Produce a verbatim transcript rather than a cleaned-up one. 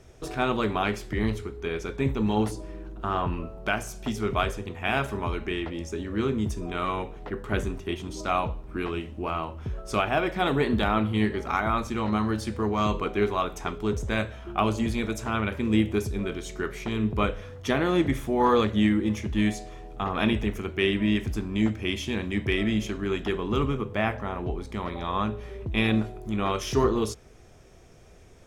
It's kind of like my experience with this. I think the most um, best piece of advice I can have for mother babies that you really need to know your presentation style really well. So I have it kind of written down here because I honestly don't remember it super well, but there's a lot of templates that I was using at the time, and I can leave this in the description. But generally, before like you introduce Um, anything for the baby, if it's a new patient, a new baby, you should really give a little bit of a background of what was going on, and you know, a short little